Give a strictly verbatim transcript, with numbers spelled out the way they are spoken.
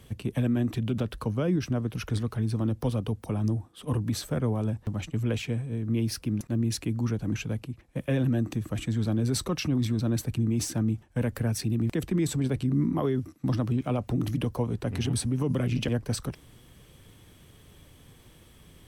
takie elementy dodatkowe, już nawet troszkę zlokalizowane poza tą polaną z orbisferą, ale właśnie w lesie miejskim, na Miejskiej Górze, tam jeszcze takie elementy właśnie związane ze skocznią i związane z takimi miejscami rekreacyjnymi. W tym miejscu będzie taki mały, można powiedzieć, ala punkt widokowy, taki, żeby sobie wyobrazić, jak ta skocznia